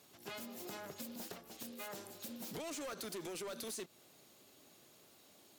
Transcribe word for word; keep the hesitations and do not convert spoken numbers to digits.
Bonjour à toutes et bonjour à tous. Et